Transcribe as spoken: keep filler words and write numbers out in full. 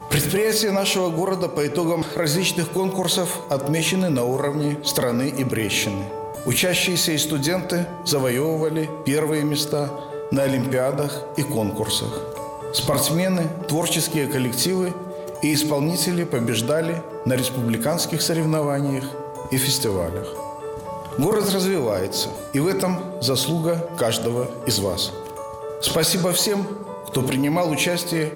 Предприятия нашего города по итогам различных конкурсов отмечены на уровне страны и Брестщины. Учащиеся и студенты завоевывали первые места на олимпиадах и конкурсах. Спортсмены, творческие коллективы и исполнители побеждали на республиканских соревнованиях и фестивалях. Город развивается, и в этом заслуга каждого из вас. Спасибо всем, кто принимал участие